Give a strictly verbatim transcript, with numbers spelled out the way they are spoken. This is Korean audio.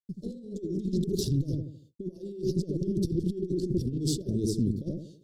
일단 이제 우리 그래도 간다. 와이 하자. 그러면 대표적인 그 백모 씨 아니겠습니까?